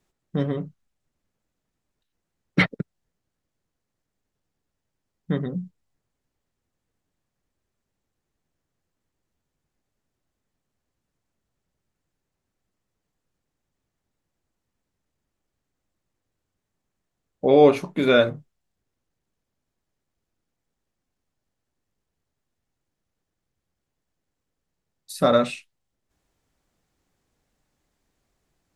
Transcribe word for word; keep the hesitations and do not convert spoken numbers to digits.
Hı hı. Hı hı. Oo, çok güzel. Sarar.